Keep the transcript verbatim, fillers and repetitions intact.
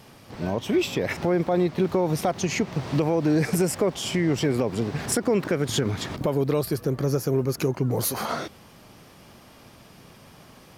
No oczywiście. Powiem pani, tylko wystarczy siup do wody, zeskoczyć i już jest dobrze. Sekundkę wytrzymać. Paweł Drozd, jestem prezesem Lubelskiego Klubu Morsów.